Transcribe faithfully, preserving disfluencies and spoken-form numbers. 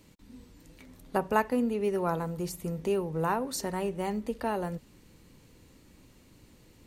La placa individual amb distintiu blau serà idèntica a l'anterior.